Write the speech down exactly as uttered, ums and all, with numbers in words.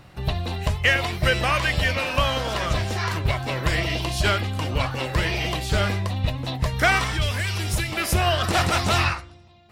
Everybody get along. Cooperation, cooperation. Clap your hands and sing the song.